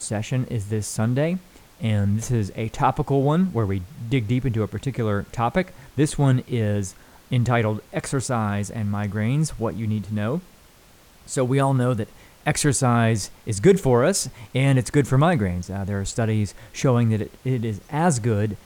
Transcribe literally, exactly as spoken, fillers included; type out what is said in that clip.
session is this Sunday, and this is a topical one where we dig deep into a particular topic. This one is entitled Exercise and Migraines, What You Need to Know. So we all know that exercise is good for us, and it's good for migraines. Uh, there are studies showing that it, it is as good,